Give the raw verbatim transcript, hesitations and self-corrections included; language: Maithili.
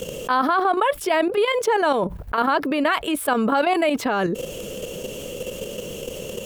अहाँ हमर चैंपियन छलहुँ! अहाँक बिना ई सम्भवे नहि छल।